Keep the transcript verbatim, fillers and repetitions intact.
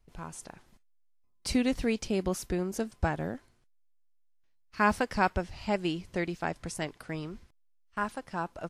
pasta. Two to three tablespoons of butter, half a cup of heavy thirty-five percent cream, half a cup of